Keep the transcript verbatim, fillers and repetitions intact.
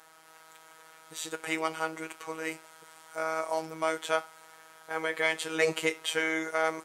This is the P one hundred pulley uh, on the motor, and we're going to link it to um,